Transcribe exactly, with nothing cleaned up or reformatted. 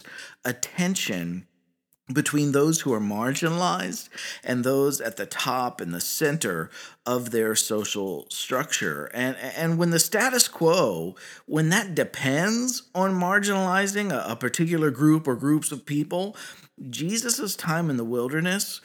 a tension between those who are marginalized and those at the top and the center of their social structure. And and when the status quo, when that depends on marginalizing a, a particular group or groups of people, Jesus' time in the wilderness